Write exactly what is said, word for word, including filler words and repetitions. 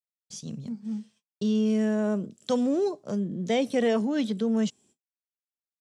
сім'ям. Угу. І тому деякі реагують і думають,